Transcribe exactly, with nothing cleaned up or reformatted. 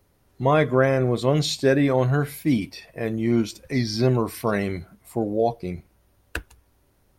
My Gran was unsteady on her feet and used a Zimmer frame for walking.